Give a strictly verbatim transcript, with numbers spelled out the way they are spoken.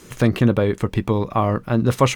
thinking about for people are, and the first